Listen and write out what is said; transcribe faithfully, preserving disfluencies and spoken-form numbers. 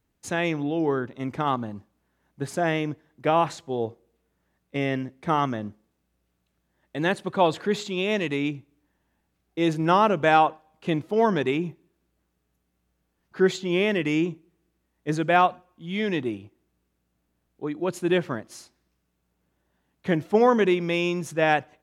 same Lord in common, the same gospel in common. And that's because Christianity is not about conformity. Christianity is about unity. What's the difference? Conformity means that